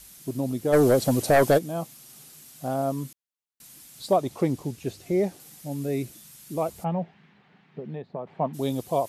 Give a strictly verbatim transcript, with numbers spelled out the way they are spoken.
would normally go, although it's on the tailgate now. Um, slightly crinkled just here on the light panel, but near side front wing, apart